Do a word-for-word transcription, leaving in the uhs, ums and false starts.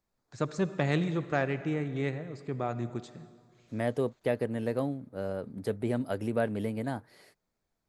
सबसे पहली जो प्रायोरिटी है ये है, उसके बाद ही कुछ है। मैं तो अब क्या करने लगा हूँ, अ, जब भी हम अगली बार मिलेंगे ना,